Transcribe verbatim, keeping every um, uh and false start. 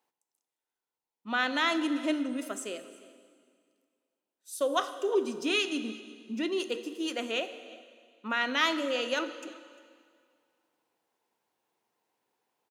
ma nangin hendu wifa seeɗa so waxtuuji jeeɗiɗi joniiɗe kikiiɗe hee ma naange hee yaltu